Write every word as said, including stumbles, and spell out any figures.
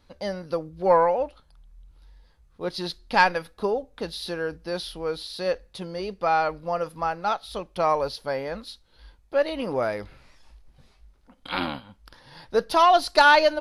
in the world, which is kind of cool, considering this was sent to me by one of my not-so-tallest fans. But anyway, the tallest guy in the